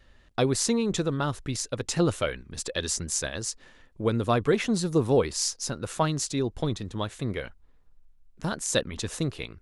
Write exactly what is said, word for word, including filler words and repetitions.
"I was singing to the mouthpiece of a telephone," Mister Edison says, "when the vibrations of the voice sent the fine steel point into my finger. That set me to thinking.